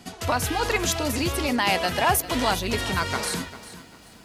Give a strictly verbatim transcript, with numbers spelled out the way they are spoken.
Посмотрим, что зрители на этот раз подложили в кинокассу.